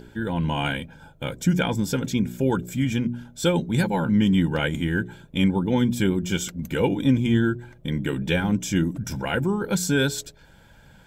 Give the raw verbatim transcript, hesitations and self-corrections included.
Here on my uh, two thousand seventeen Ford Fusion. So we have our menu right here, and we're going to just go in here and go down to driver assist.